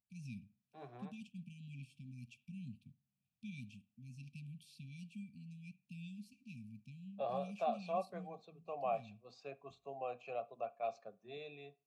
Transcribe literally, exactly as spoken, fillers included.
Quer dizer, uhum. tu pode comprar um molho de tomate pronto? Pode, mas ele tem muito sódio e não é tão saudável. Então, uhum. Tá, só uma pergunta sobre o tomate. Você costuma tirar toda a casca dele?